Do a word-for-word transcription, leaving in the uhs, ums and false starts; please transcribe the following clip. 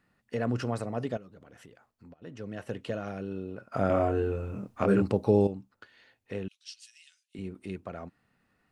era mucho más dramática de lo que parecía, ¿vale? Yo me acerqué al, al- a ver un poco el sucedía y, y para